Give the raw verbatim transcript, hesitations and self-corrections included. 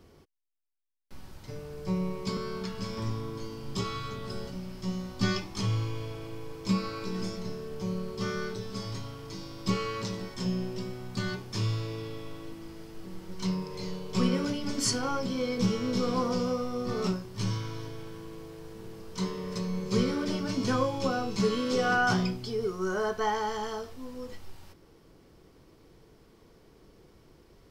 Talk anymore. We don't even know what we argue about.